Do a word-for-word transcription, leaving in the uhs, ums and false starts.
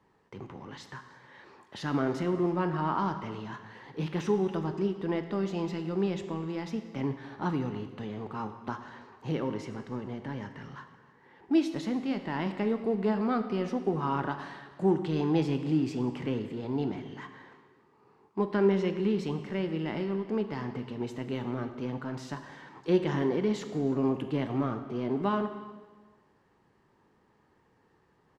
puolesta. Saman seudun vanhaa aatelia. Ehkä suvut ovat liittyneet toisiinsa jo miespolvia sitten avioliittojen kautta. He olisivat voineet ajatella. Mistä sen tietää, ehkä joku Germantien sukuhaara kulkee Méséglisin kreivien nimellä. Mutta Méséglisin kreivillä ei ollut mitään tekemistä Germantien kanssa, eikä hän edes kuulunut Germantien, vaan